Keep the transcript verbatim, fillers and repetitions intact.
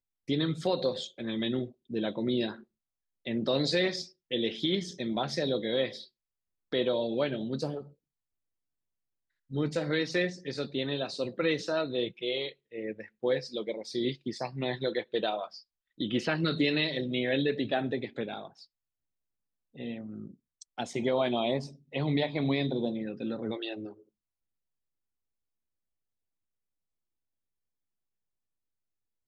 tienen fotos en el menú de la comida. Entonces, elegís en base a lo que ves. Pero bueno, muchas, muchas veces eso tiene la sorpresa de que eh, después lo que recibís quizás no es lo que esperabas. Y quizás no tiene el nivel de picante que esperabas. Eh, Así que bueno, es, es un viaje muy entretenido, te lo recomiendo.